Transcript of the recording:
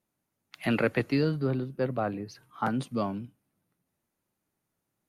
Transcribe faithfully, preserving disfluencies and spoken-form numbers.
En repetidos duelos verbales, Hans Böhm